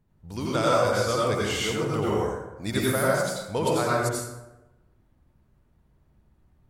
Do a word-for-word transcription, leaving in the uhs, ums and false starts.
Blue Nile has something to show the door. Need it fast? Most items...